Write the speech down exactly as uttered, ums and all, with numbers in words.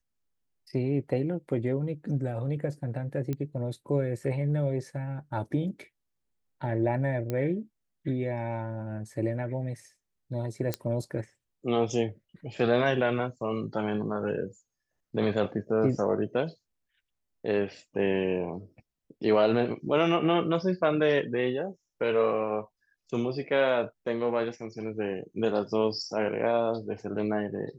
Sí, Taylor, pues yo únic- las únicas cantantes así que conozco de ese género es a, a Pink, a Lana del Rey y a Selena Gómez. No sé si las conozcas. No, sí. Selena y Lana son también una de, de mis artistas Sí, favoritas. Este, igual, me- bueno, no, no, no soy fan de, de ellas, pero su música tengo varias canciones de, de las dos agregadas, de Selena y de,